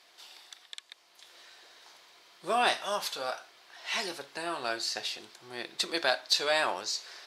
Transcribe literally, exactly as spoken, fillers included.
Right, after a hell of a download session, I mean, it took me about two hours